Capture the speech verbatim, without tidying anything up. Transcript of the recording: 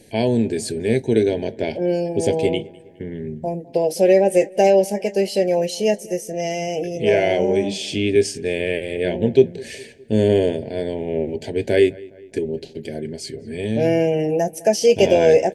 合うんですよね、これがまた、うお酒に。ん。うん。本当、それは絶対お酒と一緒に美味しいやつですね。いいいやー、美味なしいですね。いや、本当、うん、あのー食べたいって思った時ありますよぁ。ね。うん、懐かしいけど、はい。やっ